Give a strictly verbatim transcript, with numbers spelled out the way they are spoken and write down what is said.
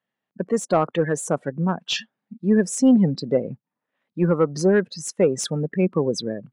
But this doctor has suffered much. You have seen him today. You have observed his face when the paper was read.